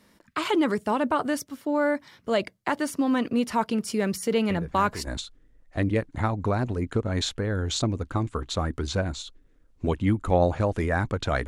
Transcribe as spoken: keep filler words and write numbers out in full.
I had never thought about this before, but like at this moment, me talking to you, I'm sitting in a box. Happiness. And yet how gladly could I spare some of the comforts I possess, what you call healthy appetite.